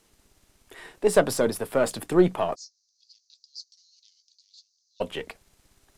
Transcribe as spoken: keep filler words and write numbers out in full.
This episode is the first of three parts. Logic.